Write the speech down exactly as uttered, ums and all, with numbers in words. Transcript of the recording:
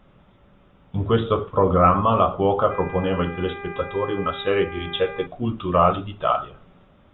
In questo programma la cuoca proponeva ai telespettatori una serie di ricette culturali d'Italia.